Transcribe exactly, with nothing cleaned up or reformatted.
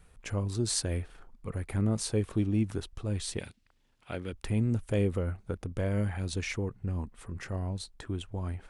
Charles is safe, but I cannot safely leave this place yet. I've obtained the favor that the bearer has a short note from Charles to his wife.